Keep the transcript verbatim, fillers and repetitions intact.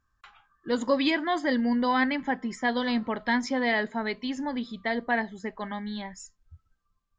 Los gobiernos del mundo han enfatizado la importancia del alfabetismo digital para sus economías.